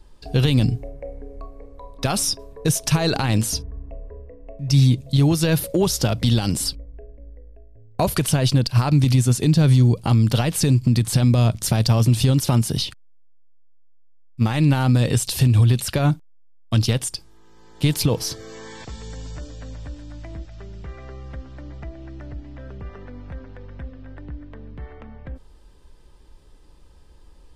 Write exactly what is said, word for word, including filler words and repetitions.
Ringen. Das ist Teil eins. Die Josef-Oster-Bilanz. Aufgezeichnet haben wir dieses Interview am dreizehnten Dezember zweitausendvierundzwanzig. Mein Name ist Finn Holitzka und jetzt geht's los.